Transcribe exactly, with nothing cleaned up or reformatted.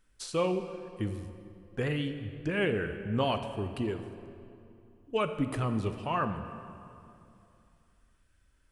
So, if they dare not forgive, what becomes of Harmon?